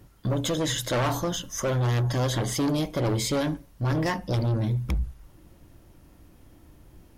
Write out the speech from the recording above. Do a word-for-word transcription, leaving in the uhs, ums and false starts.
Muchos de sus trabajos fueron adaptados al cine, televisión, manga y anime.